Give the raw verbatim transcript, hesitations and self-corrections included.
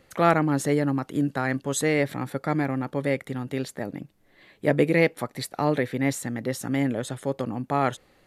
klarar man sig genom att inta en posé framför kamerorna på väg till någon tillställning. Jag begrep faktiskt aldrig finessen med dessa menlösa foton om par